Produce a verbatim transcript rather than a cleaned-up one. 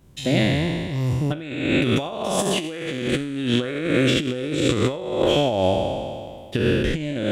stand. I mean, the volatile situation between this lady, she lays provoke Paul to pin